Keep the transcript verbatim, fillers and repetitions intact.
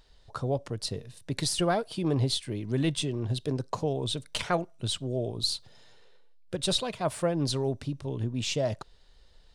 cooperative, because throughout human history, religion has been the cause of countless wars. But just like our friends are all people who we share